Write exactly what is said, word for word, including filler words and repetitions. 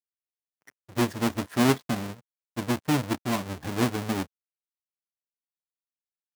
This was the first time the Defense Department had ever made